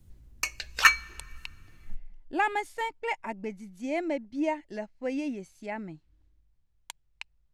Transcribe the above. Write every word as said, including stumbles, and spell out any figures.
Lãmesẽ kple agbedzidie me bia le ƒe yeye sia me.